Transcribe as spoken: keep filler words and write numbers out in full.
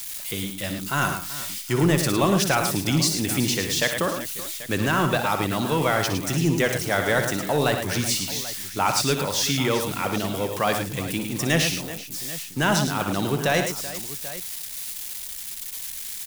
E M A. Jeroen heeft een lange staat van dienst in de financiële sector, met name bij A B N AMRO, waar hij zo'n drieëndertig jaar werkte in allerlei posities. Laatstelijk als C E O van A B N AMRO Private Banking International. Na zijn A B N AMRO-tijd